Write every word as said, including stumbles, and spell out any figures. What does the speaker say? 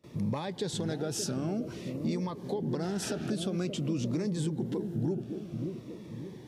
Bate a sonegação e uma cobrança, principalmente dos grandes grupos